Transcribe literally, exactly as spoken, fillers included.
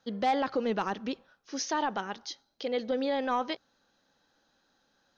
Bella come Barbie fu Sarah Barge, che nel duemilanove